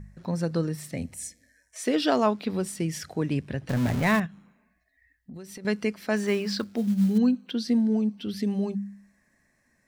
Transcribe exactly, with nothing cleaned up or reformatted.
com os adolescentes. Seja lá o que você escolher para trabalhar, você vai ter que fazer isso por muitos e muitos e muitos